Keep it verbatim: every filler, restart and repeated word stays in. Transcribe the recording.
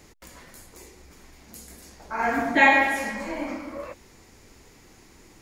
And that's